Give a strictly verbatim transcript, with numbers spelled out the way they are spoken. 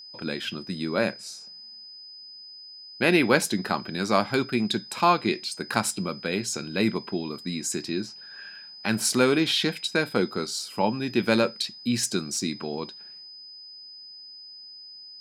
population of the U S. Many Western companies are hoping to target the customer base and labor pool of these cities and slowly shift their focus from the developed eastern seaboard